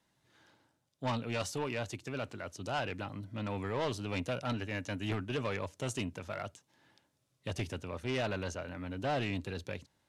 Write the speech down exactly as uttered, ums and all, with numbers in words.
Och jag, såg, jag tyckte väl att det lät så där ibland. Men overall, så det var inte anledningen att jag inte gjorde det var ju oftast inte för att jag tyckte att det var fel eller så här, nej men det där är ju inte respekt.